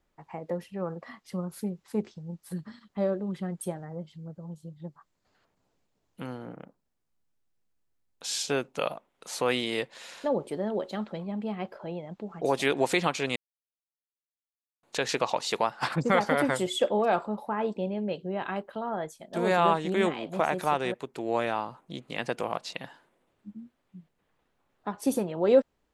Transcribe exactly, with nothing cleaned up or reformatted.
打开都是这种什么废废瓶子，还有路上捡来的什么东西，是吧？嗯，是的，所以那我觉得我这样囤相片还可以呢，不花钱。我觉得我非常支持你，这是个好习惯。对吧？他就只是偶尔会花一点点每个月 iCloud 的钱，那我觉得对啊，一个月五比买那块 些其 iCloud 也他的。不多呀，一年才多少钱？好，谢谢你，我又